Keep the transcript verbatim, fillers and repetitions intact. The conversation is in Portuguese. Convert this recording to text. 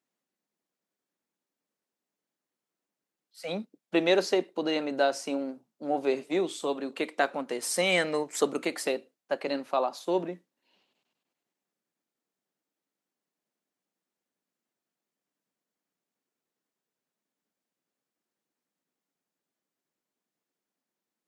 Sim. Primeiro você poderia me dar assim um, um overview sobre o que está acontecendo, sobre o que, que você está querendo falar sobre?